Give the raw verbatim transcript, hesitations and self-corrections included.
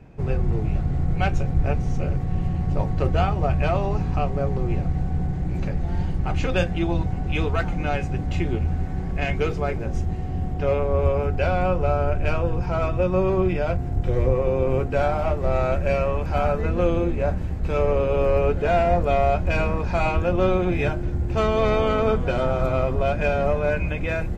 Hallelujah. And that's it. That's uh, so. Toda la'el, hallelujah. Okay. I'm sure that you will you'll recognize the tune, and it goes like this. Toda la'el, hallelujah. Toda la'el, hallelujah. Toda la'el, hallelujah. Toda la'el, and again.